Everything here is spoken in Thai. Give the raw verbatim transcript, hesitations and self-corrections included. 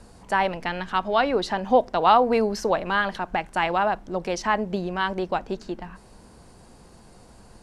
ใจเหมือนกันนะคะเพราะว่าอยู่ชั้นหกแต่ว่าวิวสวยมากเลยค่ะแปลกใจว่าแบบโลเคชั่นดีมากดีกว่าที่คิดอะ